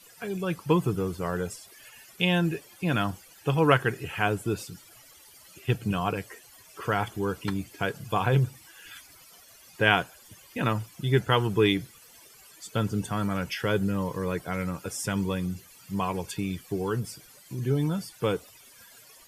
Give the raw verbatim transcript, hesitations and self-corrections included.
I like both of those artists. And, you know, the whole record it has this hypnotic, Kraftwerk-y type vibe that, you know, you could probably spend some time on a treadmill or, like, I don't know, assembling Model T Fords doing this. But